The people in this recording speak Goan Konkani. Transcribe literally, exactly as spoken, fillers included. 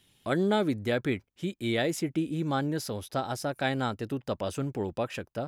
अण्णा विद्यापीठ ही ए.आय.सी.टी.ई मान्य संस्था आसा काय ना तें तूं तपासून पळोवपाक शकता?